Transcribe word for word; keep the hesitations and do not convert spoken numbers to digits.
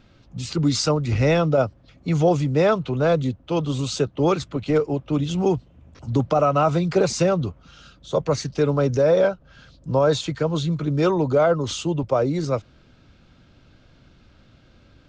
distribuição de renda, envolvimento, né, de todos os setores, porque o turismo do Paraná vem crescendo. Só para se ter uma ideia, nós ficamos em primeiro lugar no sul do país,